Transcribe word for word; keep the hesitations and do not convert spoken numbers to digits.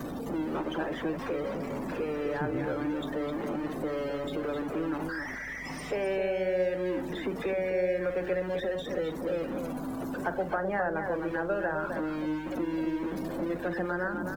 vamos a decir, que, que ha habido en este, en este siglo veintiuno. Eh, sí que lo que queremos es eh, eh, acompañar a la coordinadora en, en esta semana